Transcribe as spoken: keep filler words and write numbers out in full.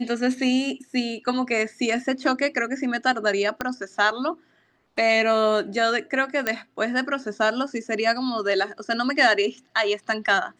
Entonces sí, sí, como que sí ese choque creo que sí me tardaría procesarlo, pero yo de- creo que después de procesarlo sí sería como de las, o sea, no me quedaría ahí estancada,